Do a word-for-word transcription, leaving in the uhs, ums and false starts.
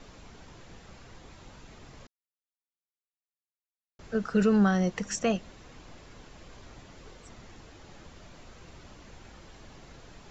그 그룹만의 특색.